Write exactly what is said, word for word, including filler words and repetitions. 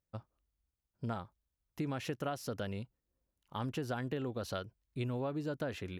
ना, ती मातशे त्रास जाता न्ही, आमचे जाणटे लोक आसात, इनोव्हा बी जाता आशिल्ली.